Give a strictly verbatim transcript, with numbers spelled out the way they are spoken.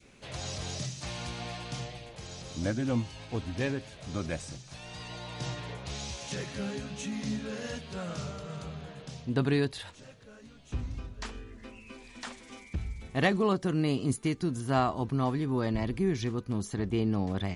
Nedeljom od devet do deset. Dobro jutro. Regulatorni institut za obnovljivu energiju i životnu sredinu R E